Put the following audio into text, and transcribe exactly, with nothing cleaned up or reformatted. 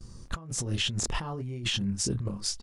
Consolations, palliations at most.